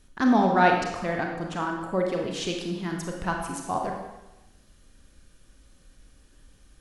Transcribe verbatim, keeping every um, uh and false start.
"I'm all right," declared Uncle John, cordially shaking hands with Patsy's father.